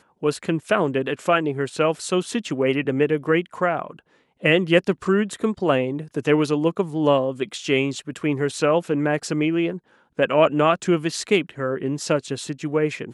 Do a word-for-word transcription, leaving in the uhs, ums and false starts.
was confounded at finding herself so situated amid a great crowd, and yet the prudes complained that there was a look of love exchanged between herself and Maximilian that ought not to have escaped her in such a situation.